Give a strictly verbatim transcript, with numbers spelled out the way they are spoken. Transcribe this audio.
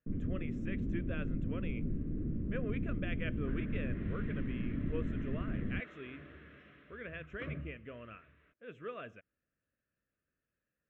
twenty-sixth, two thousand twenty. Man, when we come back after the weekend, we're going to be close to July. Actually, we're going to have training camp going on. I just realized that.